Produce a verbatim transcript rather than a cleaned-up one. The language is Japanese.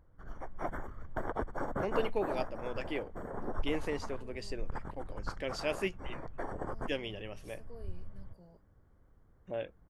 本当に効果があったものだけを厳選してお届けしているので、効果を実感しやすいっていう強みになりますね。すごい、なんか、はい。